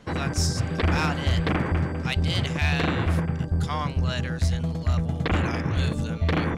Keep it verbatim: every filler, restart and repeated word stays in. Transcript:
that's about it. I did have Kong letters in the level, but I moved them